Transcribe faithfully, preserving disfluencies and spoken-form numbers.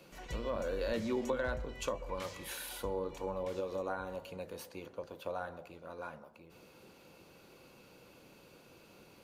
Egy jó barátod csak van, aki szólt volna, vagy az a lány, akinek ezt írtad, hogyha lánynak írtál, lánynak írtad.